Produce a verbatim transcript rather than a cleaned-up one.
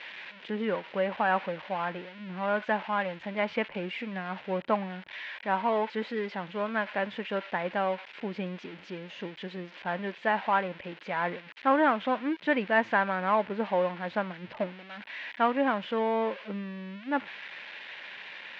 就是有规划要回花莲，然后要在花莲参加一些培训啊活动啊，然后就是想说那干脆就待到父亲节结束，就是反正就在花莲陪家人。然后我就想说嗯就礼拜三嘛，然后我不是喉咙还算蛮痛的嘛，然后我就想说嗯那